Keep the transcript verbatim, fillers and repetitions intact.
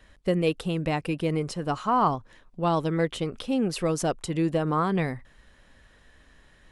Then they came back again into the hall, while the merchant kings rose up to do them honor.